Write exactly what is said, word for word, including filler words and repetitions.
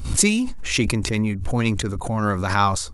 "See," she continued, pointing to the corner of the house.